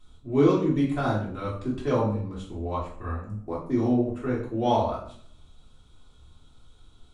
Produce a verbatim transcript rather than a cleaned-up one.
Will you be kind enough to tell me, Mister Washburn, what the old trick was?